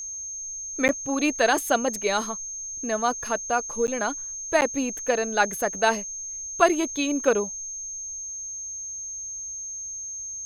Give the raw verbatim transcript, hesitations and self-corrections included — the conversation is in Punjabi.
ਮੈਂ ਪੂਰੀ ਤਰ੍ਹਾਂ ਸਮਝ ਗਿਆ ਹਾਂ! ਨਵਾਂ ਖਾਤਾ ਖੋਲ੍ਹਣਾ ਭੈਭੀਤ ਕਰਨ ਲੱਗ ਸਕਦਾ ਹੈ, ਪਰ ਯਕੀਨ ਕਰੋ,